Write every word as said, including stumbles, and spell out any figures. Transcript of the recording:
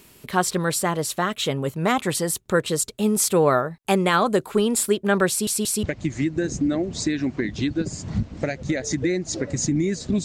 customer satisfaction with mattresses purchased in-store. And now the Queen Sleep Number C C C. Para que vidas não sejam perdidas, para que acidentes, para que sinistros